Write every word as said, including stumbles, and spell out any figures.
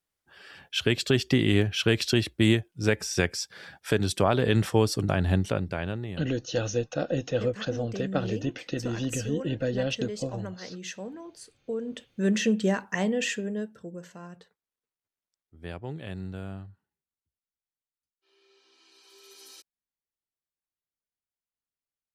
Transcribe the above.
schrägstrich de schrägstrich b sechsundsechzig findest du alle Infos und einen Händler in deiner Nähe. Le tiers-État était représenté par les députés des Viguerie et Bailliage de Provence. Auch nochmal in die Shownotes und wünschen dir eine schöne Probefahrt. Werbung Ende.